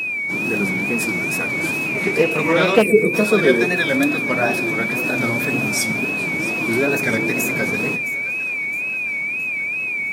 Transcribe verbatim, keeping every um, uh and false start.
de las diligencias necesarias. Eh, procurador, ¿en caso de tener elementos para asegurar que está no feminicidio? ¿Cuida las características del ex?